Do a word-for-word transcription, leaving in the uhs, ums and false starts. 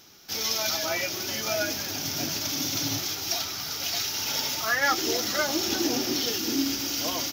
哎呀，火车红的红的。哦。